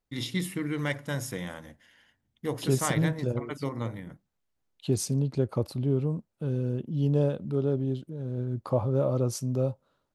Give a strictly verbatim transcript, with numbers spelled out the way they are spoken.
İlişkiyi sürdürmektense yani. Yoksa sahiden Kesinlikle insanlar evet. zorlanıyor. Kesinlikle katılıyorum. Ee, yine böyle bir e, kahve arasında